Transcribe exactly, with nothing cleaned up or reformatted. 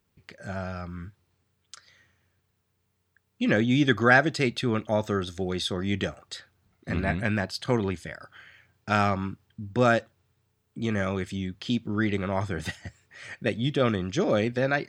um, you know, you either gravitate to an author's voice or you don't. And mm-hmm. that and that's totally fair. Um, but, you know, if you keep reading an author that, that you don't enjoy, then I,